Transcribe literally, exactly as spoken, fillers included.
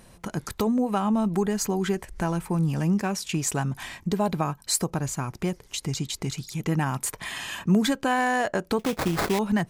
K tomu vám bude sloužit telefonní linka s číslem dva dva jedna padesát pět čtyřicet čtyři jedenáct. Můžete toto číslo hned